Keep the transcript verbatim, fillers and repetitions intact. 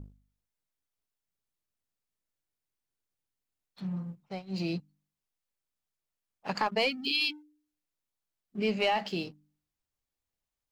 Hum, entendi. Acabei de, de ver aqui.